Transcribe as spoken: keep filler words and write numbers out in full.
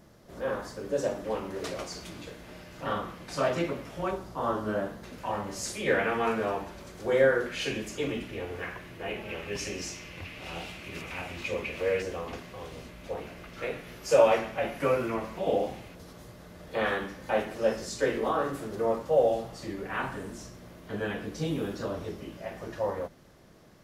mass, but it does have one really awesome feature. Um, so I take a point on the on the sphere, and I want to know where should its image be on the map, right? You know, this is uh, you know, Athens, Georgia. Where is it on the, on the plane? Okay. So I, I go to the North Pole, and I collect a straight line from the North Pole to Athens, and then I continue until I hit the equatorial